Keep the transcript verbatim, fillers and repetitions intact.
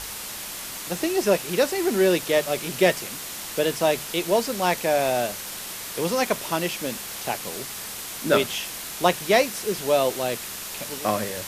The thing is, like, he doesn't even really get, like, he gets him, but it's like, it wasn't like a, it wasn't like a punishment tackle, no. which, like, Yates as well, like, oh yeah,